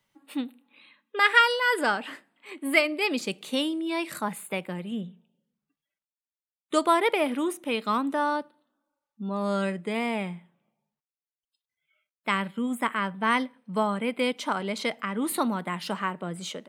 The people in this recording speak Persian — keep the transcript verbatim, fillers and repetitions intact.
محل نذار، زنده میشه کی میای خواستگاری. دوباره بهروز پیغام داد مرده. در روز اول وارد چالش عروس و مادر شوهر بازی شده.